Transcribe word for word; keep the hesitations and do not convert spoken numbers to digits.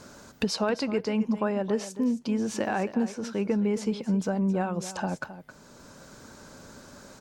Bis heute gedenken Royalisten dieses Ereignisses regelmäßig an seinen Jahrestag.